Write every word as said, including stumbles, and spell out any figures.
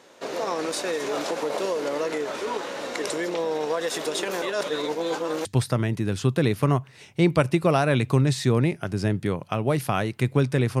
No, no sé, un poco de todo, la verdad che, che tuvimos varie situazioni. Spostamenti del suo telefono e in particolare le connessioni, ad esempio al wifi, che quel telefono